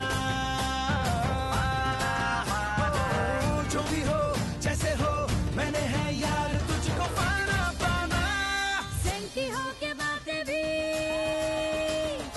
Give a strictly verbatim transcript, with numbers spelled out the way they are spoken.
जो भी हो जैसे हो मैंने है यार तुझको पाना पाना। सेंटी हो के बातें भी